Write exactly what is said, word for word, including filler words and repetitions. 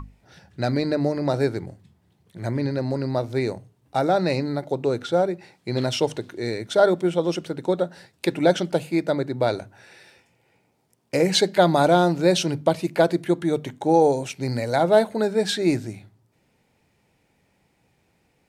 Να μην είναι μόνιμα δίδυμο. Να μην είναι μόνιμα δύο. Αλλά ναι, είναι ένα κοντό εξάρι, είναι ένα soft εξάρι, ο οποίος θα δώσει επιθετικότητα και τουλάχιστον ταχύτητα με την μπάλα. Ε, σε Καμαρά, αν δέσουν, υπάρχει κάτι πιο ποιοτικό στην Ελλάδα, έχουν δέσει ήδη.